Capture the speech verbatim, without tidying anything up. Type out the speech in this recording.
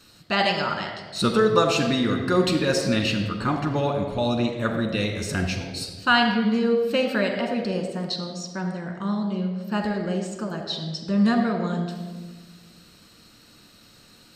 Betting on it. So Third Love should be your go-to destination for comfortable and quality everyday essentials. Find your new favorite everyday essentials from their all-new Feather Lace collection, their number one